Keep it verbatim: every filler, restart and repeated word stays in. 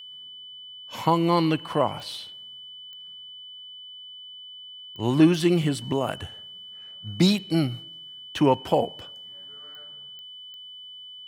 hung on the cross, losing his blood, beaten to a pulp,